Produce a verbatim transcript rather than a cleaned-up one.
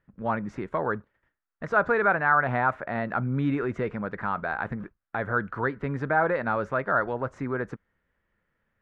wanting to see it forward. And so I played about an hour and a half and immediately taken with the combat. I think I've heard great things about it, and I was like, all right, well, let's see what it's about.